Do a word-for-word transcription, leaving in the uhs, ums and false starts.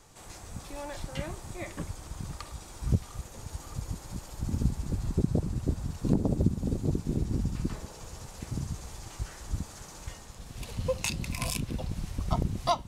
Do you want it for real? Here. Oh, oh, oh.